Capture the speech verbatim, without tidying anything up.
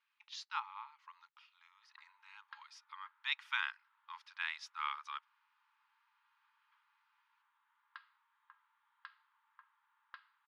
star from the clues in their voice. I'm a big fan of today's stars. I've